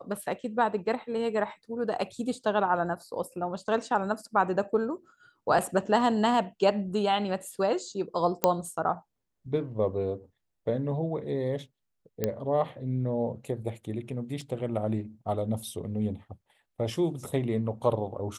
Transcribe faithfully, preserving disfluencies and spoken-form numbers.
بس اكيد بعد الجرح اللي هي جرحته له ده اكيد اشتغل على نفسه. اصلا لو ما اشتغلش على نفسه بعد ده كله واثبت لها انها بجد يعني ما تسواش، يبقى غلطان الصراحة. بالضبط. فإنه هو إيش، إيه، راح إنه كيف بدي أحكي لك، إنه بده يشتغل عليه على نفسه إنه ينحف. فشو بتخيلي إنه قرر أو